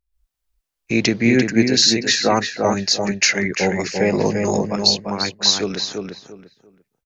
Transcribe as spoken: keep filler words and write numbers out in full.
He debuted with a six-round points victory over fellow novice Mike Sullivan.